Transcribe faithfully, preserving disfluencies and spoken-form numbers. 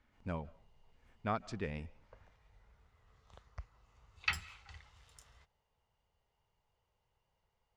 No, not today.